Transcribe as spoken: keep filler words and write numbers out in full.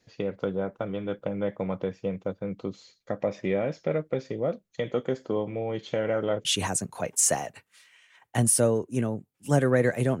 Cierto, ya también depende de cómo te sientas en tus capacidades, pero pues igual, siento que estuvo muy chévere hablar. She hasn't quite said. And so, you know, letter writer, I don't